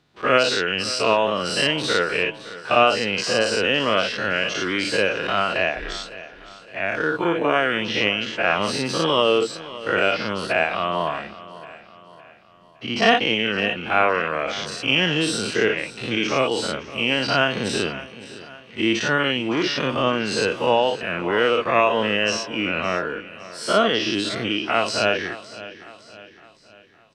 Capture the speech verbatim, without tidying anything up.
pressure installed on any circuit, causing excessive inrush current to reset the contacts. After a quick wiring change balancing the load, production was back online. Detecting intermittent power interruptions and nuisance tripping can be troublesome and time-consuming. Determining which components is at fault and where the problem is even harder. Some issues can be outside your